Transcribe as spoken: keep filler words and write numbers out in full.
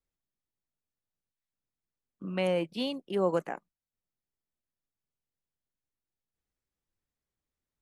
Medellín y Bogotá.